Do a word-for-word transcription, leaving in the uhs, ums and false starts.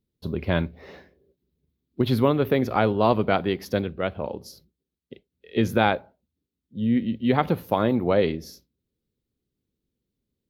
possibly can, which is one of the things I love about the extended breath holds, is that you you have to find ways